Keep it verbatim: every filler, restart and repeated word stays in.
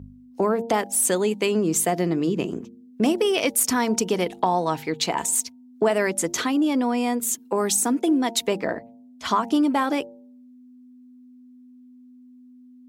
Or that silly thing you said in a meeting. Maybe it's time to get it all off your chest. Whether it's a tiny annoyance or something much bigger, talking about it